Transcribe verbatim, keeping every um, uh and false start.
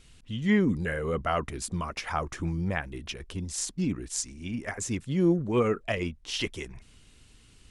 You know about as much how to manage a conspiracy as if you were a chicken.